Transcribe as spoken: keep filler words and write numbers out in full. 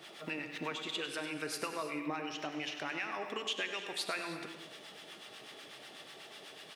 właściciel zainwestował i ma już tam mieszkania, a oprócz tego powstają